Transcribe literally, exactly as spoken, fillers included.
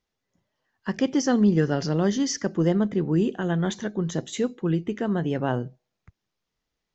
Aquest és el millor dels elogis que podem atribuir a la nostra concepció política medieval.